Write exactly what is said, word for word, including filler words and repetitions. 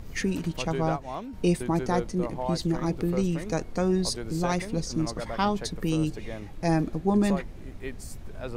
treated each other, if my dad didn't abuse me, I believe that those life lessons of how to be um, a woman,